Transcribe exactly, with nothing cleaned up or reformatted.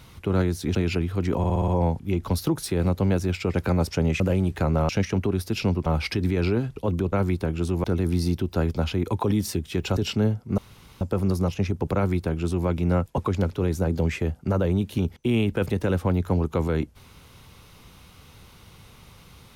która jest, jeżeli chodzi o jej konstrukcję, natomiast jeszcze czeka nas przeniesienie nadajnika na częścią turystyczną, tu na szczyt wieży. Odbiór prawi także z uwagi telewizji tutaj w naszej okolicy, gdzie czas na pewno znacznie się poprawi, także z uwagi na okość, na której znajdą się nadajniki i pewnie telefonii komórkowej.